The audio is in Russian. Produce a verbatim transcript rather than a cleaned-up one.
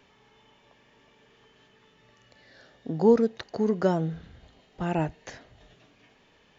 город курган парад